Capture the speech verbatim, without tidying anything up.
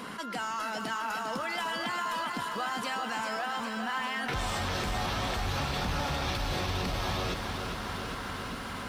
Gaga, ooh la la, what's your bad romance?